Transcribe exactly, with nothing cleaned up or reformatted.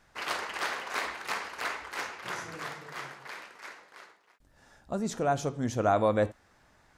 Az iskolások műsorával vett